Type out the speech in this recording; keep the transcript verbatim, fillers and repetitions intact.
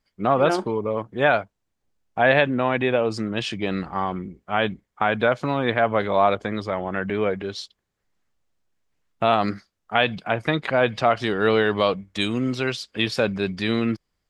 No, you that's know? cool though. Yeah. I had no idea that was in Michigan. Um, I I definitely have like a lot of things I want to do. I just um I I think I talked to you earlier about dunes or s- you said the dunes.